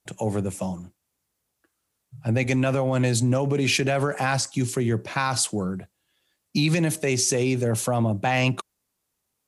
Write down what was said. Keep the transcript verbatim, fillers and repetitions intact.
over the phone. I think another one is nobody should ever ask you for your password, even if they say they're from a bank